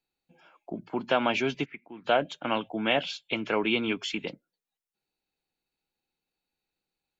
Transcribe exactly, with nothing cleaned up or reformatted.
Comportà majors dificultats en el comerç entre Orient i Occident.